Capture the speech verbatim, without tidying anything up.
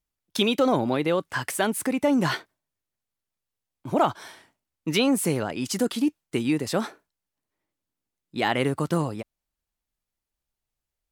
君との思い出をたくさん作りたいんだ。ほら、人生は一度きりって言うでしょ。やれることをや